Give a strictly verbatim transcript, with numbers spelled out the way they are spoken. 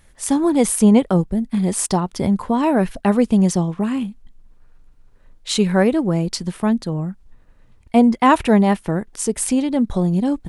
Someone has seen it open and has stopped to inquire if everything is all right. She hurried away to the front door, and after an effort succeeded in pulling it open.